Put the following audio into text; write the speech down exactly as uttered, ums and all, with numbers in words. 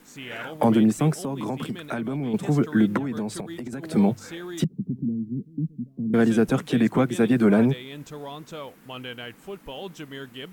En deux mille cinq sort Grand Prix, album où on trouve Le Beau et Dansant, exactement, titre popularisé aussi par le réalisateur québécois Xavier Dolan.